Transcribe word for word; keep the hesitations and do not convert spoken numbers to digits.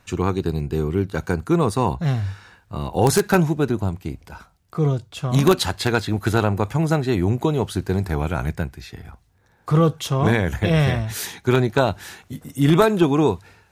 주로 하게 되는데요를 약간 끊어서 네. 어, 어색한 후배들과 함께 있다. 그렇죠. 이것 자체가 지금 그 사람과 평상시에 용건이 없을 때는 대화를 안 했다는 뜻이에요. 그렇죠. 네, 네. 네. 그러니까 일반적으로